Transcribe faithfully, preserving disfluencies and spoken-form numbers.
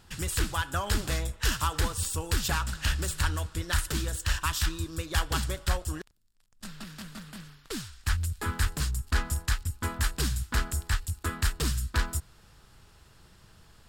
Me see what down there, I was so shocked. Me stand up in a space, and she me a watch me talk.